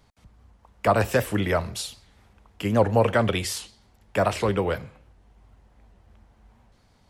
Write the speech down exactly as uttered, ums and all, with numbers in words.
Gareth F Williams, Gaynor Morgan Rhys, Gerallt Lloyd Owen.